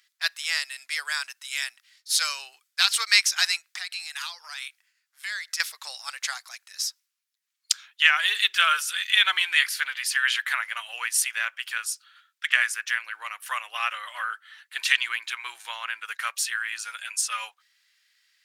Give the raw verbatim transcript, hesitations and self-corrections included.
at the end and be around at the end. So that's what makes, I think, pegging an outright very difficult on a track like this. Yeah, it, it does. And I mean, the Xfinity Series, you're kind of going to always see that because the guys that generally run up front a lot are, are continuing to move on into the Cup Series. And, and so